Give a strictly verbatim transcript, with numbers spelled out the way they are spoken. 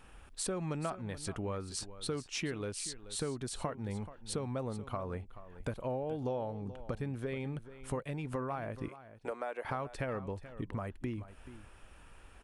So monotonous it was, so cheerless, so disheartening, so melancholy, that all longed, but in vain, for any variety, no matter how terrible it might be.